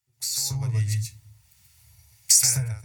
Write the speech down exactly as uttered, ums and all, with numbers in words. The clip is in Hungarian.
Szóval, hogy így szeretet.